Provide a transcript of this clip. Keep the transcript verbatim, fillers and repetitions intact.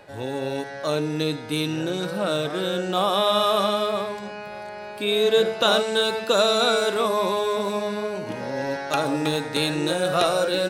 हो अन दिन हर नाम कीर्तन करो, हो अन दिन हर